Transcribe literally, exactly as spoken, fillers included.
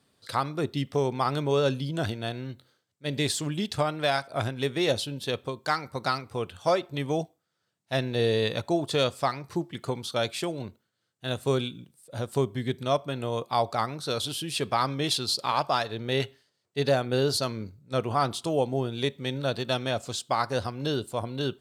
kampe, de på mange måder ligner hinanden. Men det er solidt håndværk, og han leverer, synes jeg, på gang på gang på et højt niveau. Han øh, er god til at fange publikums reaktion. Han har fået, har fået bygget den op med noget arrogance, og så synes jeg bare, Mitchells arbejde med det der med, som når du har en stor mod en lidt mindre, det der med at få sparket ham ned, få ham ned